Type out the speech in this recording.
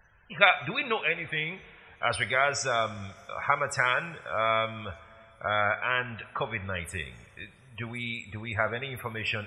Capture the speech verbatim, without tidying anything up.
Do we know anything as regards um, Harmattan um, uh, and COVID nineteen? Do we do we have any information